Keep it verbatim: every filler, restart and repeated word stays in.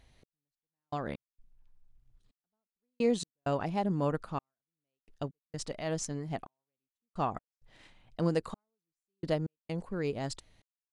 Mallory. About three years ago, I had a motor car of which Mister Edison had already two cars, and when the car was received, I made an inquiry as to